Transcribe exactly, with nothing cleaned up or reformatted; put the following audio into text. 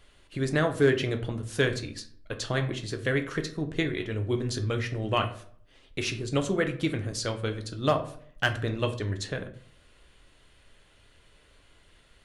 He was now verging upon the thirties, a time which is a very critical period in a woman's emotional life, if she has not already given herself over to love and been loved in return.